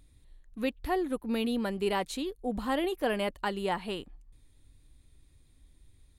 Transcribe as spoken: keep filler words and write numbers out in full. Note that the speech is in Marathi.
विठ्ठल रुक्मिणी मंदिराची उभारणी करण्यात आली आहे.